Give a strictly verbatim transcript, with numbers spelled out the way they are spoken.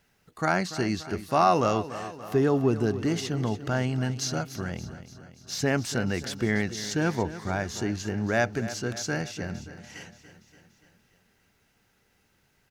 crises to follow filled with additional pain and suffering. Samson experienced several crises in rapid succession.